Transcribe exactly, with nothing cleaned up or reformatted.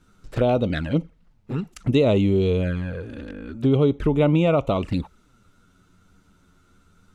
träder med nu. Mm. Det är ju, du har ju programmerat allting